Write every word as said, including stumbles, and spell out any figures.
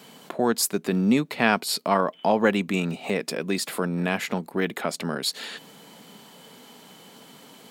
reports that the new caps are already being hit, at least for National Grid customers.